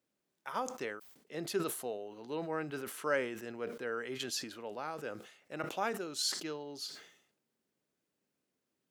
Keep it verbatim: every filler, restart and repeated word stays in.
out there into the fold, a little more into the fray than what their agencies would allow them, and apply those skills